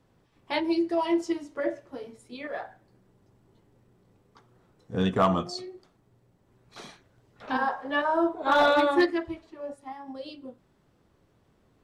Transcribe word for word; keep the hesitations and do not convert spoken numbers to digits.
And he's going to his birthplace, Europe. Any comments? Uh, no. Uh, we took a picture with Sam Lee